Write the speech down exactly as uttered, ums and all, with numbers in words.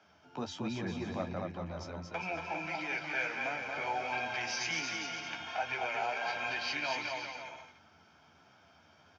păsuire din partea lui Dumnezeu. Am o convingere fermă că un vesin adevărat, un vesin